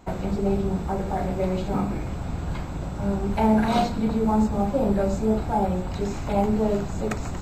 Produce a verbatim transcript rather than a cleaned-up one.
Intonation, our department, very strong. Um, and I ask you to do one small thing. Go see a play. Just spend the six